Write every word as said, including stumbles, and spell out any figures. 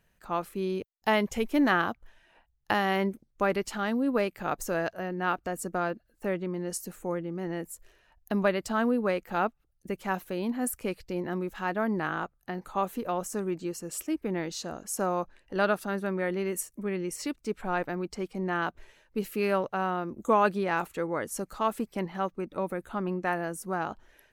coffee, and take a nap. And by the time we wake up, so a, a nap that's about thirty minutes to forty minutes, and by the time we wake up, the caffeine has kicked in and we've had our nap, and coffee also reduces sleep inertia. So a lot of times when we are really, really sleep deprived and we take a nap, we feel um, groggy afterwards. So coffee can help with overcoming that as well.